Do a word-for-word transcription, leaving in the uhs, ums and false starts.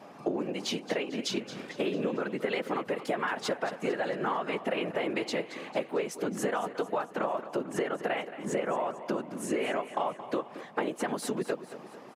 undici tredici e il numero di telefono per chiamarci a partire dalle nove e trenta invece è questo: zero otto quattro otto zero tre zero otto zero otto. Ma iniziamo subito.